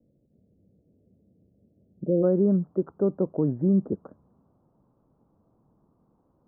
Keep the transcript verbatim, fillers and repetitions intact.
Говорим, ты кто такой, винтик?